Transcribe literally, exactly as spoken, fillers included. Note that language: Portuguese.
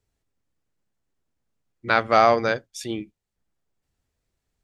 Naval, né? Sim.